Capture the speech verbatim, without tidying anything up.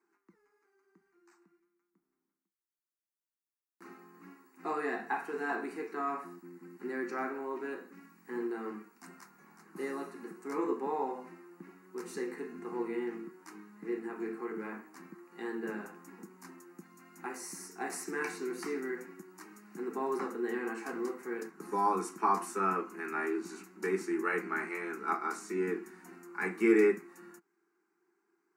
Oh yeah, after that we kicked off, and they were driving a little bit, and um, they elected to throw the ball, which they couldn't the whole game. They didn't have a good quarterback. And uh, I, I smashed the receiver, and the ball was up in the air, and I tried to look for it. The ball just pops up, and I was just basically right in my hands. I, I see it, I get it.